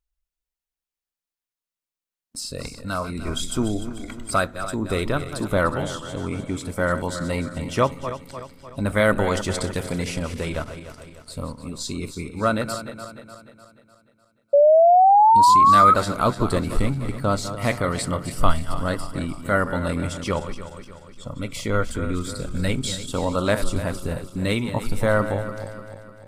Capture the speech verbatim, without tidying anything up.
Let's say now you use two type two data, two variables. So we use the variables name and job, and the variable is just a definition of data. So you'll see if we run it, you'll see now it doesn't output anything because hacker is not defined, right? The variable name is job. So make sure to use the names. So on the left you have the name of the variable,